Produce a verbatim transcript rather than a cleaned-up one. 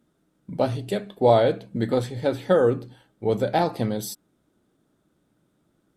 But he kept quiet because he had heard what the alchemists